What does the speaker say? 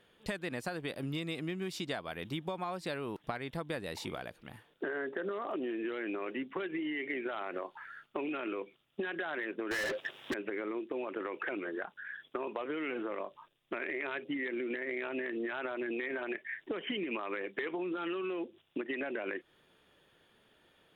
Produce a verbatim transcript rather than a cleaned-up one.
တဲ့နဲ့စသဖြင့်အမြင်တွေအမျိုးမျိုးရှိကြပါတယ်ဒီပေါ်မှာဆရာတို့ဘာတွေထောက်ပြကြရှိပါလဲခင်ဗျာအဲကျွန်တော်အမြင်ပြောရင်တော့ဒီဖွဲ့စည်းရေးကိစ္စကတော့ဟုတ်လားလို့ညှတတယ်ဆိုတဲ့စကားလုံးသုံးတော့တော်ခက်မယ်ကြနော်ဘာဖြစ်လို့လဲဆိုတော့အင်အားကြီးတဲ့လူနဲ့အင်အားနဲ့ညားတာနဲ့နဲတာနဲ့တော့ရှိနေမှာပဲဘယ်ပုံစံလုံးလို့မကျင်တတ်တာလဲ